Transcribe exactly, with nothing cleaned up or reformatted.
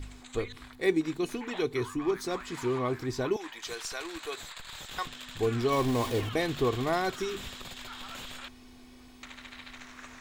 E vi dico subito che su WhatsApp ci sono altri saluti. C'è il saluto buongiorno e bentornati